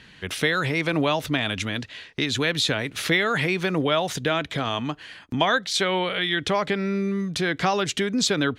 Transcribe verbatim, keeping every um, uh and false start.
At Fairhaven Wealth Management, his website, fair haven wealth dot com. Mark, so you're talking to college students and they're